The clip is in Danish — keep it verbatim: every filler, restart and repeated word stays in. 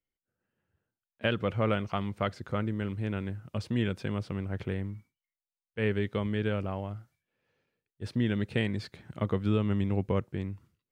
Albert holder en ramme Faxe Kondi mellem hænderne og smiler til mig som en reklame. Bagved går Mette og Laura. Jeg smiler mekanisk og går videre med min robotben.